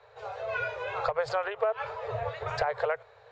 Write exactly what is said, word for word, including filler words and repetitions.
कमिश्नरी पर चाहे कलेक्टर